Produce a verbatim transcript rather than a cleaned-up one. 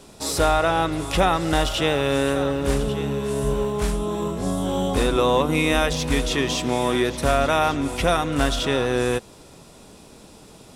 سرم کم نشه الهی، اشک چشمای ترم کم نشه.